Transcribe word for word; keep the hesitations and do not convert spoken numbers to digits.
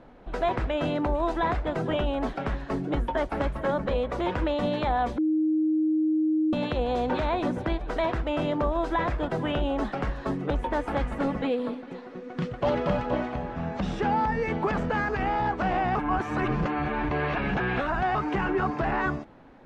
Make me move like a queen. Mister Sex so beat with me up. Yeah, you spit, make me move like a queen. Mister Sex so beat. Sciogli questa neve, forse oh, cambio ben.